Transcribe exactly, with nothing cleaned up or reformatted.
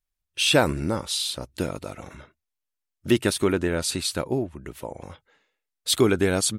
kännas att döda dem? Vilka skulle deras sista ord vara? Skulle deras